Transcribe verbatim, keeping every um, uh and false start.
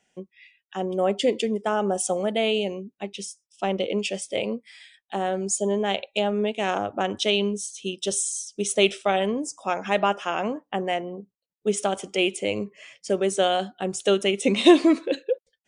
and nói chuyện cho người ta mà sống ở đây, and I just find it interesting. Um, so nên là em với cả bạn James thì just we stayed friends khoảng hai ba tháng, and then we started dating. So bây giờ I'm still dating him.